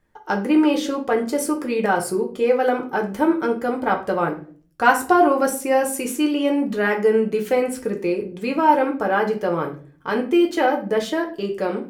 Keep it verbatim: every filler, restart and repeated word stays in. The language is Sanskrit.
अग्रिमेषु पञ्चसु क्रीडासु केवलम् अर्धम् अङ्कं प्राप्तवान्, कास्पारोवस्य सिसिलियन् ड्र्यागन् डिफेन्स् कृते द्विवारं पराजितवान्, अन्ते च दश एकं